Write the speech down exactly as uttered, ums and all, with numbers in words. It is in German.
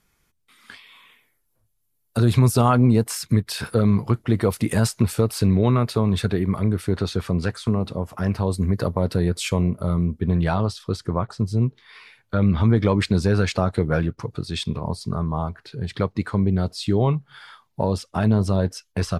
Also ich muss sagen, jetzt mit ähm, Rückblick auf die ersten vierzehn Monate, und ich hatte eben angeführt, dass wir von sechshundert auf tausend Mitarbeiter jetzt schon ähm, binnen Jahresfrist gewachsen sind, ähm, haben wir, glaube ich, eine sehr, sehr starke Value Proposition draußen am Markt. Ich glaube, die Kombination aus einerseits S A